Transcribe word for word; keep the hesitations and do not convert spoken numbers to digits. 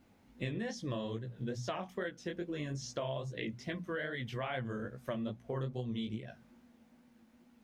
In this mode, the software typically installs a temporary driver from the portable media.